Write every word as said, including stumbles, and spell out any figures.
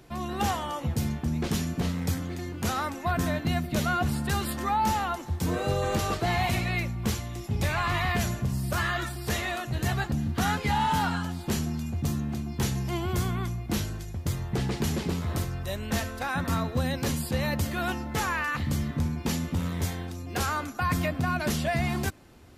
Not ashamed.